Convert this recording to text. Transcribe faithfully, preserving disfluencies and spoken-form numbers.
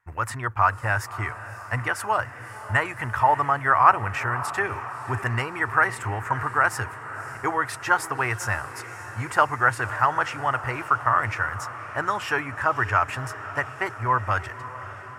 what's in your podcast queue. And guess what? Now you can call them on your auto insurance too with the Name Your Price tool from Progressive. It works just the way it sounds. You tell Progressive how much you want to pay for car insurance, and they'll show you coverage options that fit your budget.